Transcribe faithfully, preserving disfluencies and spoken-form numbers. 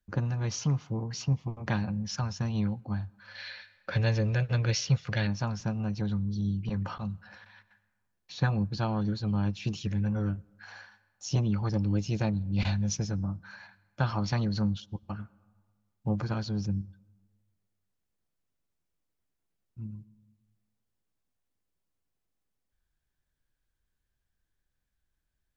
跟那个幸福幸福感上升也有关。可能人的那个幸福感上升了，就容易变胖。虽然我不知道有什么具体的那个机理或者逻辑在里面，那是什么，但好像有这种说法，我不知道是不是真的。嗯